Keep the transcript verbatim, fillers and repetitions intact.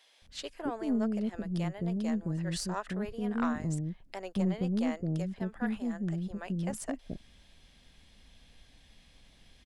She could only look at him again and again with her soft, radiant eyes, and again and again give him her hand that he might kiss it.